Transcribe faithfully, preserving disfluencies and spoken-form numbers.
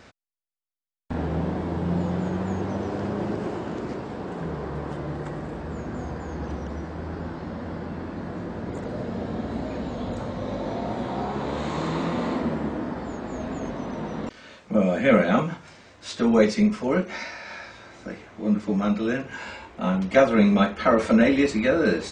Well, here I am, still waiting for it, the wonderful mandolin. I'm gathering my paraphernalia together. There's